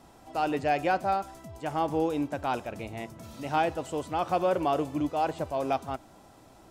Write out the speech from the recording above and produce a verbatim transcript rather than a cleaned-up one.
अस्पताल ले जाया गया था, जहां वो इंतकाल कर गए हैं। निहायत अफसोसनाक खबर, मारूफ गुलकार शफाउल्लाह खान